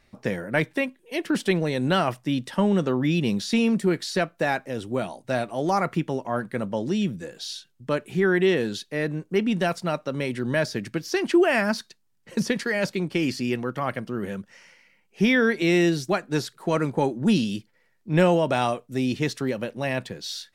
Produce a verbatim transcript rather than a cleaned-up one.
there. And I think, interestingly enough, the tone of the reading seemed to accept that as well, that a lot of people aren't going to believe this. But here it is, and maybe that's not the major message. But since you asked, since you're asking Casey and we're talking through him, here is what this quote-unquote we know about the history of Atlantis.